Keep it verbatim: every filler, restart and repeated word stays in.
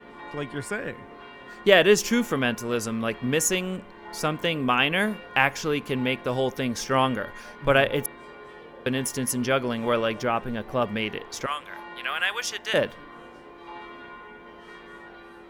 like you're saying. Yeah, it is true for mentalism. Like missing something minor actually can make the whole thing stronger. But I, it's an instance in juggling where like dropping a club made it stronger, you know, and I wish it did.